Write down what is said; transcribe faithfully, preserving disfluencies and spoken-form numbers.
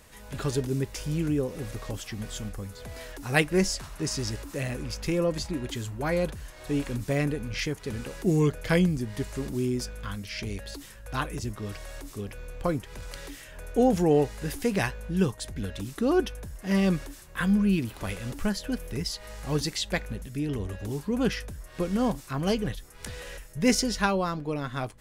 because of the material of the costume at some points. I like this. This is a, uh, his tail, obviously, which is wired, so you can bend it and shift it into all kinds of different ways and shapes. That is a good, good point. Overall, the figure looks bloody good. Um, I'm really quite impressed with this. I was expecting it to be a load of old rubbish, but no, I'm liking it. This is how I'm going to have